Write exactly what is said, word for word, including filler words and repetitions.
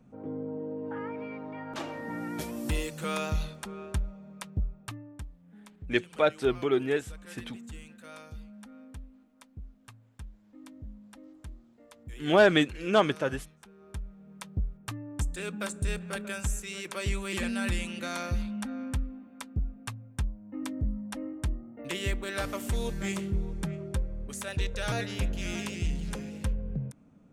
Les pâtes bolognaises, c'est tout. Ouais, mais non, mais t'as des... Step by step, I can see by you way you're not linger. Ndiye bwela kafupi, usandita liki.